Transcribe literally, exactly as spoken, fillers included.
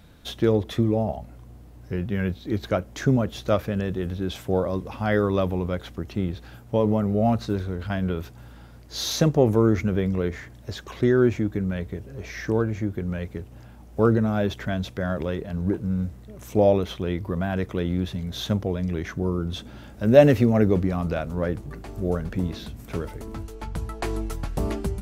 still too long. It, you know, it's, it's got too much stuff in it. It is for a higher level of expertise. What one wants is a kind of simple version of English, as clear as you can make it, as short as you can make it, organized transparently and written flawlessly, grammatically, using simple English words. And then if you want to go beyond that and write War and Peace, terrific.